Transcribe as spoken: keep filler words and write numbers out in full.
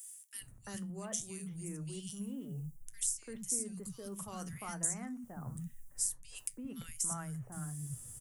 And what would you with me? Pursued the so-called Father Anselm. Speak, my son.